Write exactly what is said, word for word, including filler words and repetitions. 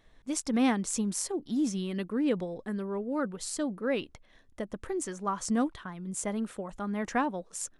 This demand seemed so easy and agreeable, and the reward was so great, that the princes lost no time in setting forth on their travels.